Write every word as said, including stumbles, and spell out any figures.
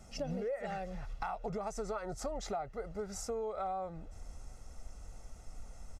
Ich noch nichts nee. sagen. Ah, und du hast ja so einen Zungenschlag. Bist du... Ähm